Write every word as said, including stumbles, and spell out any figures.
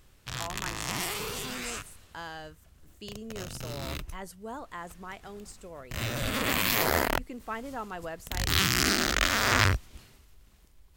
all my experience of feeding your soul, as well as my own story. You can find it on my website.